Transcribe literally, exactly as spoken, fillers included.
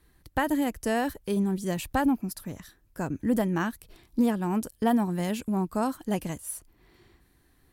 Pas de réacteur et ils n'envisagent pas d'en construire, comme le Danemark, l'Irlande, la Norvège ou encore la Grèce.